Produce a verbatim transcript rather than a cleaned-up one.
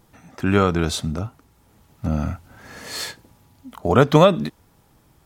들려드렸습니다. 네. 오랫동안